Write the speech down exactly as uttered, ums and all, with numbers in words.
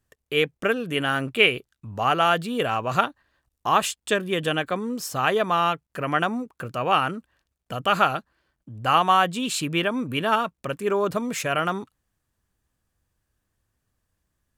April दिनाङ्के बालाजीरावः आश्चर्यजनकं सायमाक्रमणं कृतवान्, ततः दामाजीशिबिरं विना प्रतिरोधं शरणम्